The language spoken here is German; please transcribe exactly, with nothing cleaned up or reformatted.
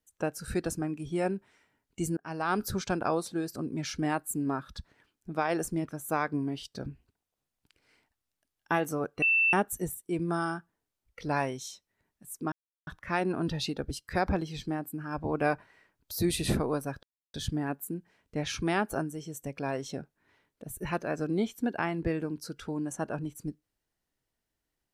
dazu führt, dass mein Gehirn diesen Alarmzustand auslöst und mir Schmerzen macht, weil es mir etwas sagen möchte. Also der Schmerz ist immer gleich. Es macht keinen Unterschied, ob ich körperliche Schmerzen habe oder psychisch verursachte Schmerzen. Der Schmerz an sich ist der gleiche. Das hat also nichts mit Einbildung zu tun. Das hat auch nichts mit